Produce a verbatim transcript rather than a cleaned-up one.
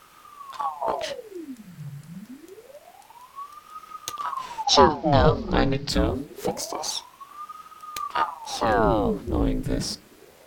So now I need to fix this. So knowing this,